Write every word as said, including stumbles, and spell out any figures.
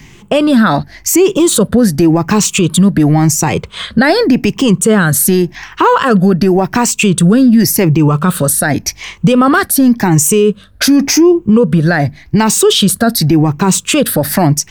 anyhow say im suppose dey waka straight, no be one side. Na im the pikin tell am say, how I go dey waka straight when you sef dey waka for side? The mama think am say true true no be lie. Na so she start to dey waka straight for front.